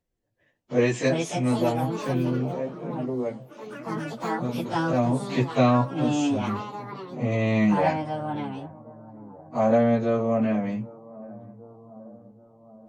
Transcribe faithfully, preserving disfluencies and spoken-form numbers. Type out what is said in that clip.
Pero ese si nos damos el, el lugar donde estamos, que estamos pensando. Eh, ya. Ahora me toca a mí.